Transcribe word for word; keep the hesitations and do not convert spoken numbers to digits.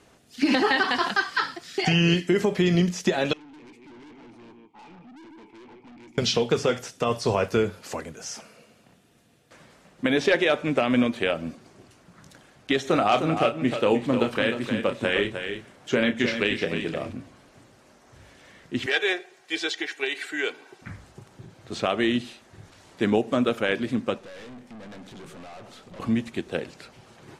Die ÖVP nimmt die Einladung. Herr Stocker sagt dazu heute Folgendes. Meine sehr geehrten Damen und Herren, gestern Abend hat mich der Obmann der Freiheitlichen Partei zu einem Gespräch eingeladen. Ich werde dieses Gespräch führen. Das habe ich dem Obmann der Freiheitlichen Partei in einem Telefonat auch mitgeteilt.